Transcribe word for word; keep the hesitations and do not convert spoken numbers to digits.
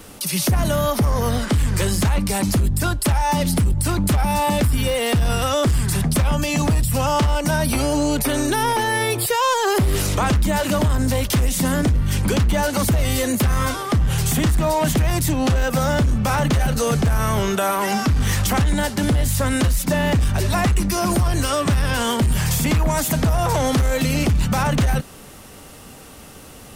If you're shallow, cause I got two, two types, two, two types, yeah. So tell me which one are you tonight, yeah. Bad girl go on vacation, good girl go stay in town. She's going straight to heaven, bad girl go down, down. Try not to misunderstand, I like the good one around. She wants to go home early, bad girl.